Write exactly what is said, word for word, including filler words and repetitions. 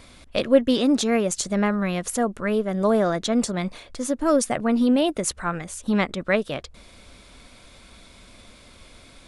It would be injurious to the memory of so brave and loyal a gentleman to suppose that when he made this promise he meant to break it.